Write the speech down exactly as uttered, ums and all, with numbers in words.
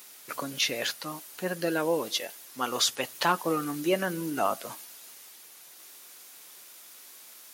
Al concerto perde la voce, ma lo spettacolo non viene annullato.